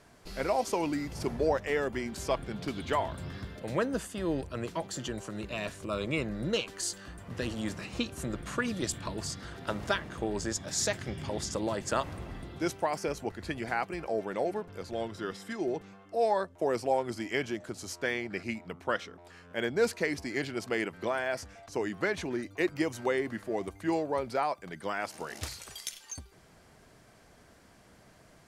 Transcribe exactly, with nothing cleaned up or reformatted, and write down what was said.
It also leads to more air being sucked into the jar. And when the fuel and the oxygen from the air flowing in mix, they use the heat from the previous pulse, and that causes a second pulse to light up. This process will continue happening over and over as long as there's fuel, or for as long as the engine could sustain the heat and the pressure. And in this case, the engine is made of glass, so eventually it gives way before the fuel runs out and the glass breaks.